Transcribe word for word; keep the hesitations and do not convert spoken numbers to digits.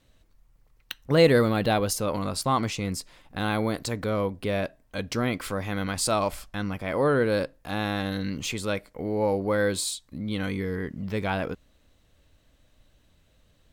later, when my dad was still at one of the slot machines, and I went to go get a drink for him and myself, and like I ordered it, and she's like, well, where's, you know, your the guy that was